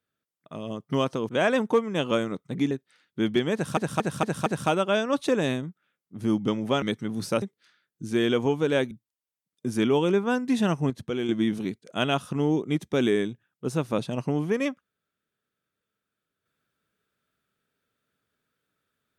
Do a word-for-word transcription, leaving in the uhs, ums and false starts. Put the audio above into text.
תנועת הרוב, והיה להם כל מיני רעיונות, נגיד, ובאמת אחד, אחד, אחד, אחד, אחד הרעיונות שלהם, והוא במובן באמת מבוסס, זה לבוא ולהגיד, זה לא רלוונטי שאנחנו נתפלל בעברית, אנחנו נתפלל בשפה שאנחנו מבינים.